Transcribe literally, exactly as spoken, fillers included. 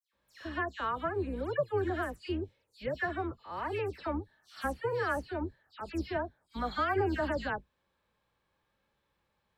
सः तावान् विनोदपूर्णः अस्ति यत् अहम् आलेखम् हसन् आसम् अपि च महानन्दः जातः।